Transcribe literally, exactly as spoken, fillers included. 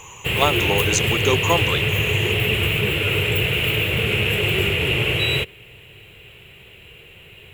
Landlordism would go crumbling.